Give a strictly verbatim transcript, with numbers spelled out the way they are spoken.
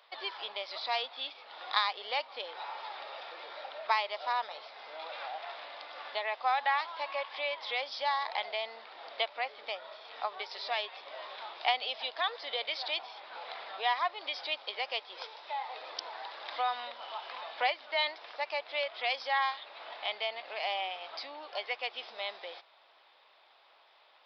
In the societies are elected by the farmers. The recorder, secretary, treasurer, and then the president of the society. And if you come to the district, we are having district executives from president, secretary, treasurer, and then uh, two executive members.